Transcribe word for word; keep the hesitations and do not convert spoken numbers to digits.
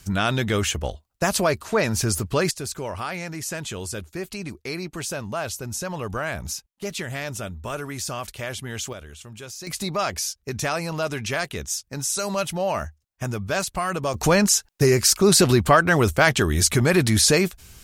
non-negotiable. That's why Quince is the place to score high-end essentials at fifty to eighty percent less than similar brands. Get your hands on buttery soft cashmere sweaters from just sixty bucks, Italian leather jackets, and so much more. And the best part about Quince, they exclusively partner with factories committed to safe,